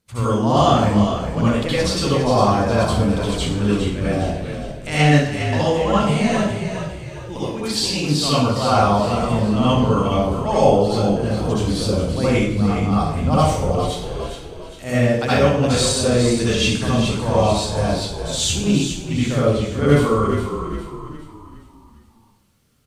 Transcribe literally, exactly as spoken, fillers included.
per line. When it gets to the Y, that's when it gets really bad. And on the one hand, look, we've seen Summer Cloud in a number of roles, and of course we said played not enough roles. And I don't want to say that she comes across as sweet, because River